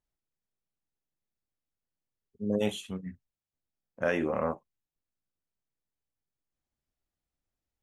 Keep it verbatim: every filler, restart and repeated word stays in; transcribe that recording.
ماشي. ايوه اه.